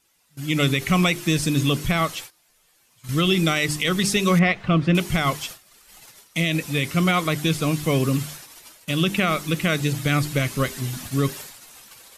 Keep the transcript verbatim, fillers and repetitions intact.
You know, they come like this in this little pouch. It's really nice. Every single hat comes in a pouch, and they come out like this. Unfold them, and look how look how it just bounced back right real